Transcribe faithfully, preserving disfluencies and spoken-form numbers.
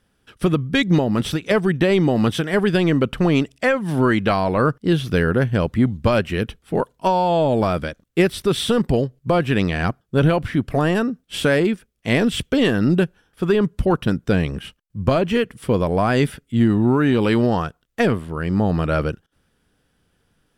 For the big moments, the everyday moments, and everything in between, every dollar is there to help you budget for all of it. It's the simple budgeting app that helps you plan, save, and spend for the important things. Budget for the life you really want, every moment of it.